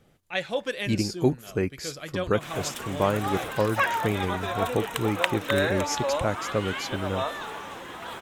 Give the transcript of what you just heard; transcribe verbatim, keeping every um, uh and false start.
I hope it ends Eating soon, oat flakes though, for breakfast combined with hard training will hopefully give me a six-pack stomach soon enough.